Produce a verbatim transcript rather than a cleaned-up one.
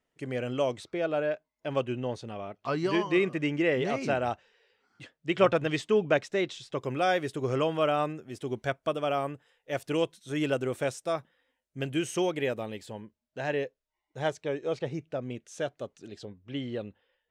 mycket mer en lagspelare än vad du någonsin har varit. Ah, ja. du, det är inte din grej. Att, så här, det är klart att när vi stod backstage Stockholm Live, vi stod och höll om varann, vi stod och peppade varann. Efteråt så gillade du att festa. Men du såg redan liksom, det här är, det här ska, jag ska hitta mitt sätt att liksom bli en